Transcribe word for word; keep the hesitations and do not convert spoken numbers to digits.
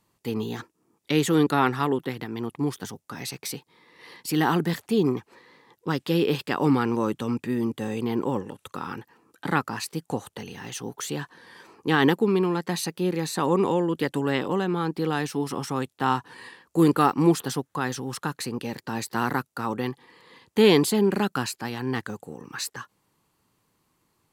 Tinia. Ei suinkaan halu tehdä minut mustasukkaiseksi, sillä Albertine, vaikkei ehkä oman voiton pyyntöinen ollutkaan, rakasti kohteliaisuuksia. Ja aina kun minulla tässä kirjassa on ollut ja tulee olemaan tilaisuus osoittaa, kuinka mustasukkaisuus kaksinkertaistaa rakkauden, teen sen rakastajan näkökulmasta.